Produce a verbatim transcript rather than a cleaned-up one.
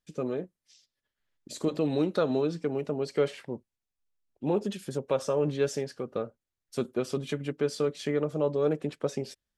também. Escuto muita música, muita música. Eu acho, tipo, muito difícil eu passar um dia sem escutar. Sou- Eu sou do tipo de pessoa que chega no final do ano e que, tipo assim,